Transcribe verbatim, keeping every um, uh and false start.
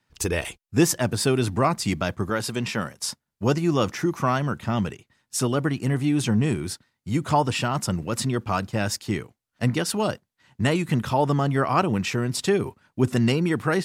today. This episode is brought to you by Progressive Insurance. Whether you love true crime or comedy, celebrity interviews or news, you call the shots on what's in your podcast queue. And guess what? Now you can call them on your auto insurance too with the Name Your Price